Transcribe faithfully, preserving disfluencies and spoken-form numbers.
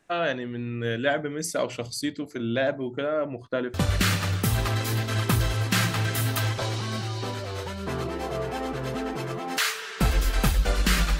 آه، يعني من لعب ميسي او شخصيته في اللعب وكده مختلف.